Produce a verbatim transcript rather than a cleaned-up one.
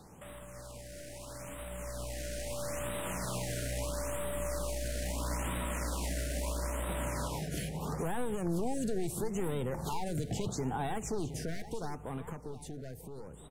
Rather than move the refrigerator out of the kitchen, I actually trapped it up on a couple of two by fours.